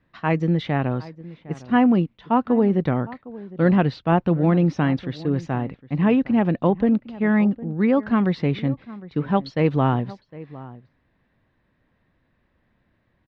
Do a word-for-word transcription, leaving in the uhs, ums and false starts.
hides in the shadows. It's time we talk away the dark, learn how to spot the warning signs for suicide, and how you can have an open, caring, real conversation to help save lives.